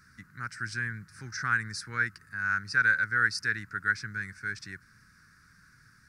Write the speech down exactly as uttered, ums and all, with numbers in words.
He much resumed full training this week. Um, he's had a, a very steady progression being a first year.